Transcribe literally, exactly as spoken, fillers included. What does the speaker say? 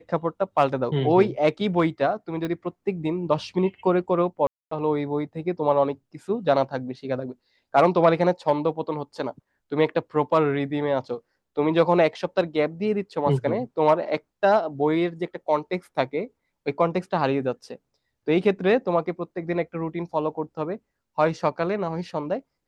প্রেক্ষাপটটা পাল্টে দাও। ওই একই বইটা তুমি যদি প্রত্যেক দিন দশ মিনিট করে করেও পড়ো তাহলে ওই বই থেকে তোমার অনেক কিছু জানা থাকবে, শেখা থাকবে। কারণ তোমার এখানে ছন্দ পতন হচ্ছে না, তুমি একটা প্রপার রিদিমে আছো। তুমি যখন এক সপ্তাহ গ্যাপ দিয়ে দিচ্ছ মাঝখানে, তোমার একটা বইয়ের যে একটা কনটেক্সট থাকে ওই কনটেক্সটটা হারিয়ে যাচ্ছে। তো এই ক্ষেত্রে তোমাকে প্রত্যেকদিন একটা রুটিন ফলো করতে হবে, হয় সকালে না হয় সন্ধ্যায়।